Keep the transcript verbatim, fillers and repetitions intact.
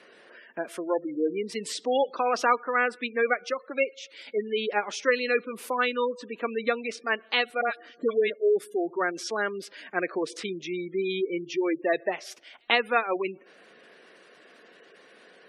Uh, for Robbie Williams. In sport, Carlos Alcaraz beat Novak Djokovic in the uh, Australian Open final to become the youngest man ever to win all four Grand Slams. And of course, Team G B enjoyed their best ever, a win